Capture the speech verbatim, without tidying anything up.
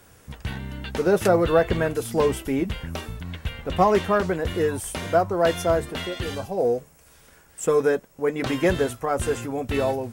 For this, I would recommend a slow speed. The polycarbonate is about the right size to fit in the hole, so that when you begin this process, you won't be all